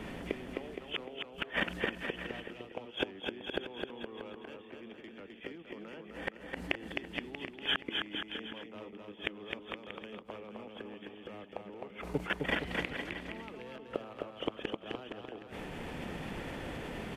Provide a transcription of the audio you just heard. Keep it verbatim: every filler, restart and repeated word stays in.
Conosco.